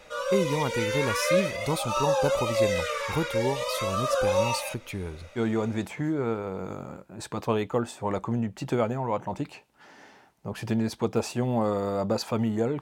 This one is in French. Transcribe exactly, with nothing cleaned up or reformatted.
ayant intégré la C I V dans son plan d'approvisionnement. Retour sur une expérience fructueuse. Johan Vétu, euh, exploitant agricole sur la commune du Petit Auvergnat en Loire-Atlantique. Donc c'était une exploitation euh, à base familiale